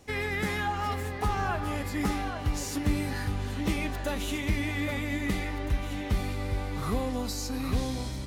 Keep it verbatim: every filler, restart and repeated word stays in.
В пам'яті сміх і птахи, голоси.